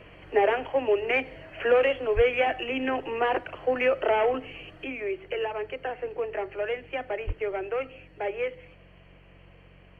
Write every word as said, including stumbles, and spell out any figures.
Naranjo, Monet, Flores, Novella, Lino, Marc, Julio, Raúl y Luis. En la banqueta se encuentran Florencia, Aparicio, Gandoy, Vallés